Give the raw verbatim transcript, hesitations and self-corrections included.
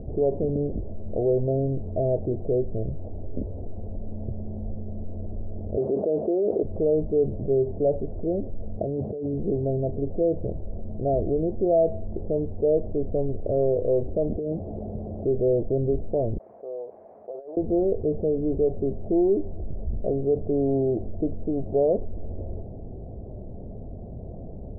threatening remain application. As you can see, it closed the, the splash screen and it shows the main application. Now we need to add some text or some uh, or something to the Windows Phone. So what I will do is I will go to Tools, I will go to Pixel Box,